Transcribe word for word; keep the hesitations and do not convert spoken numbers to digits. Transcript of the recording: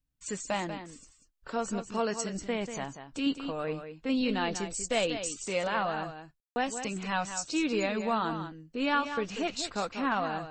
Suspense. Cosmopolitan Theatre. Decoy. The United States Steel Hour. Westinghouse Studio One. The Alfred Hitchcock Hour.